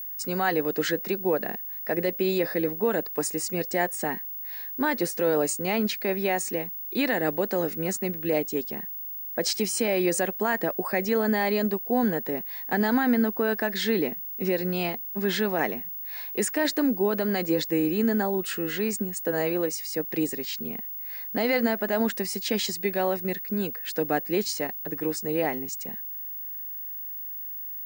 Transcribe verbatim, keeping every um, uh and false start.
Снимали вот уже три года, когда переехали в город после смерти отца. Мать устроилась нянечкой в ясли, Ира работала в местной библиотеке. Почти вся ее зарплата уходила на аренду комнаты, а на мамину кое-как жили, вернее, выживали. И с каждым годом надежда Ирины на лучшую жизнь становилась все призрачнее. Наверное, потому что все чаще сбегала в мир книг, чтобы отвлечься от грустной реальности.